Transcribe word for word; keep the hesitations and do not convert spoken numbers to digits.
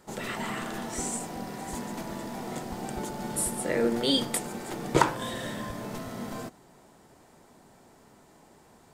Badass. It's so neat.